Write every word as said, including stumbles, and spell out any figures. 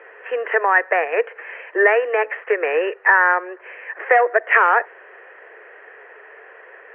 into my bed, lay next to me, um, felt the touch.